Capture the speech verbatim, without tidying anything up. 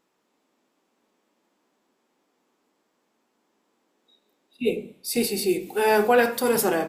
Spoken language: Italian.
Sì, sì, sì, sì. Eh, quale attore sarebbe?